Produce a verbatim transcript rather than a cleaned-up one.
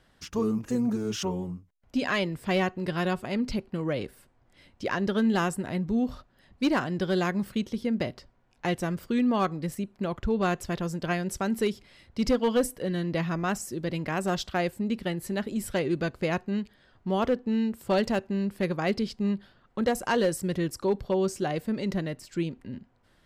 strömt in Geschon. Die einen feierten gerade auf einem Techno-Rave. Die anderen lasen ein Buch, wieder andere lagen friedlich im Bett. Als am frühen Morgen des siebten Oktober zweitausenddreiundzwanzig die TerroristInnen der Hamas über den Gazastreifen die Grenze nach Israel überquerten, mordeten, folterten, vergewaltigten und das alles mittels GoPros live im Internet streamten.